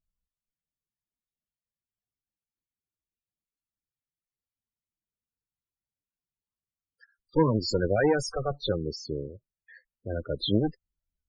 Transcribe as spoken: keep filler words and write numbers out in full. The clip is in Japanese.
そうなんですよね。バイアスかかっちゃうんですよ。いや、なんか、重